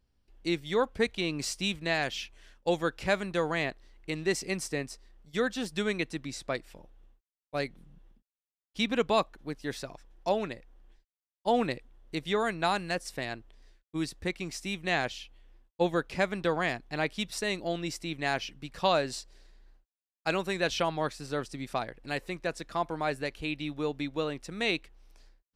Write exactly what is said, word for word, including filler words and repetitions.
If you're picking Steve Nash over Kevin Durant in this instance, you're just doing it to be spiteful. Like, keep it a buck with yourself. Own it. Own it. If you're a non-Nets fan who's picking Steve Nash over Kevin Durant, and I keep saying only Steve Nash because I don't think that Sean Marks deserves to be fired. And I think that's a compromise that K D will be willing to make